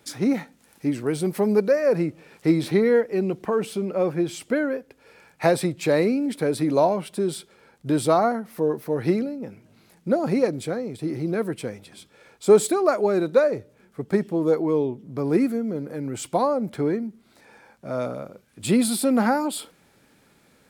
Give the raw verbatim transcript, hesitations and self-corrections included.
He, he's risen from the dead. He, he's here in the person of His Spirit. Has He changed? Has He lost His desire for, for healing? And no, He hadn't changed. He, he never changes. So it's still that way today for people that will believe Him and, and respond to Him. Uh, Jesus in the house?